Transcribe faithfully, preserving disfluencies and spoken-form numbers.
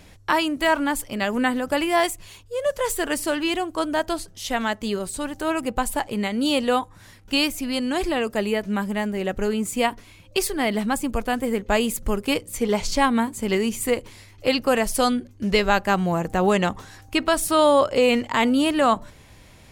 Hay internas en algunas localidades y en otras se resolvieron con datos llamativos, sobre todo lo que pasa en Anielo, que si bien no es la localidad más grande de la provincia, es una de las más importantes del país porque se la llama, se le dice, el corazón de vaca muerta. Bueno, ¿qué pasó en Anielo?